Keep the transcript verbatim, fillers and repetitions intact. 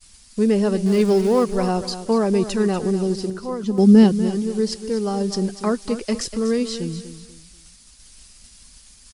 We may have a naval war perhaps, or I may turn out one of those incorrigible madmen who risk their lives in Arctic exploration.